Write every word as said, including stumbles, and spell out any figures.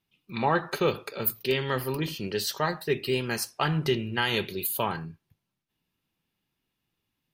Mark Cook of Game Revolution described the game as "undeniably fun".